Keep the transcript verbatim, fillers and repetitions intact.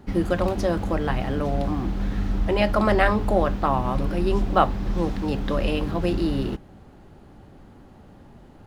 คือก็ต้องเจอคนหลายอารมณ์แล้วเนี่ยก็มานั่งโกรธต่อมันก็ยิ่งแบบหงุดหงิดตัวเองเข้าไปอีก